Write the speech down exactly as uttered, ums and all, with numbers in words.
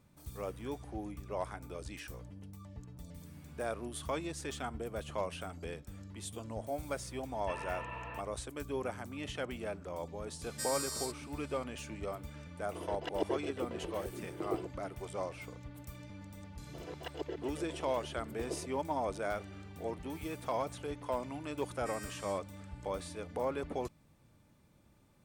رادیو کوی راه اندازی شد. در روزهای سه‌شنبه و چهارشنبه بیست و نهم و سیوم آذر مراسم دور همی شب یلدا با استقبال پرشور دانشجویان در خوابگاه‌های دانشگاه تهران برگزار شد. روز چهارشنبه سیوم آذر اردوی تئاتر کانون دختران شاد با استقبال پر